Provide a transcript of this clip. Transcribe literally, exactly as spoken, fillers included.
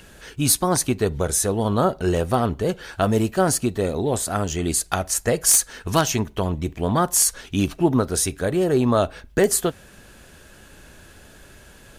Испанските Барселона, Леванте, американските Лос Анджелис Ацтекс, Вашингтон Дипломатс и в клубната си кариера има петстотин